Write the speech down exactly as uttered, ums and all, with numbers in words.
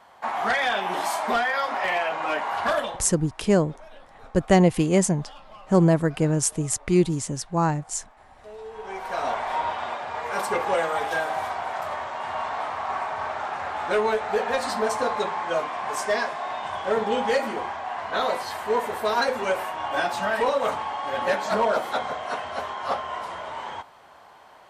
Grand slam and the colonel. He'll be killed, but then if he isn't, he'll never give us these beauties as wives. Holy cow. That's a good player right there. There went, that just messed up the, the, the stat Aaron Blue gave you. Now it's four for five with That's right. Fuller. It's north.